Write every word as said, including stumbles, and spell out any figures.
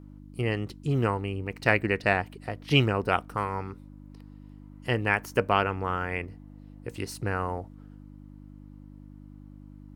and email me, mctaggartattack at gmail dot com. And that's the bottom line. If you smell